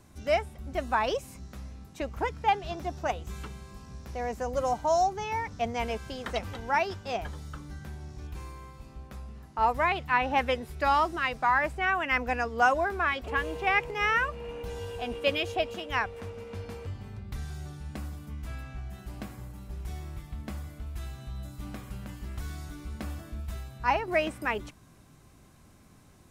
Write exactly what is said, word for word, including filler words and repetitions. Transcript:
this device to click them into place. There is a little hole there, and then it feeds it right in. All right, I have installed my bars now, and I'm going to lower my tongue jack now and finish hitching up. I have raised my